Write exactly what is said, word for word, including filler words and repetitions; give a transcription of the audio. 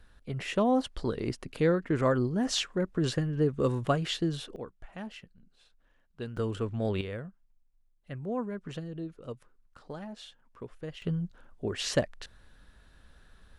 In Shaw's plays, the characters are less representative of vices or passions than those of Molière, and more representative of class, profession, or sect.